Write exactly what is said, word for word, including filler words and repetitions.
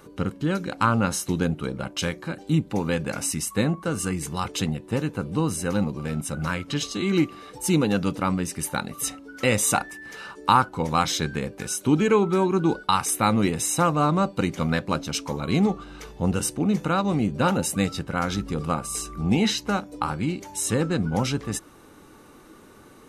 Prtljag, Ana studentuje da čeka i povede asistenta za izvlačenje tereta do zelenog venca najčešće ili cimanja do tramvajske stanice. E sad, ako vaše dete studira u Beogradu, a stanuje sa vama, pritom ne plaća školarinu, onda s punim pravom i danas neće tražiti od vas ništa, a vi sebe možete